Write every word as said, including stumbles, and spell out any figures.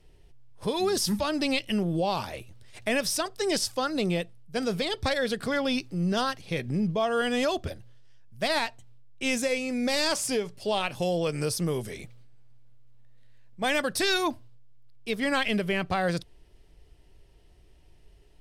Who is funding it and why? And if something is funding it, then the vampires are clearly not hidden, but are in the open. That is a massive plot hole in this movie. My number two, if you're not into vampires, it's